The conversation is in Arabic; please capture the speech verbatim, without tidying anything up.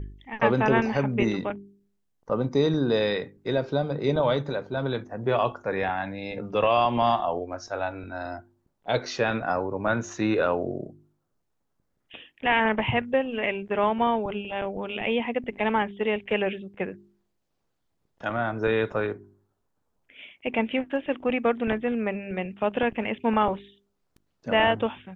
طب انا انت فعلا حبيته بتحبي برضه. طب انت ايه ال... ايه الافلام ايه نوعية الافلام اللي بتحبيها اكتر؟ يعني الدراما او مثلا اكشن او رومانسي او... لا انا بحب ال- الدراما وال... واي حاجه بتتكلم عن السيريال كيلرز وكده. تمام، زي ايه طيب؟ كان في مسلسل كوري برضو نازل من من فتره، كان اسمه ماوس. ده تمام. تحفه.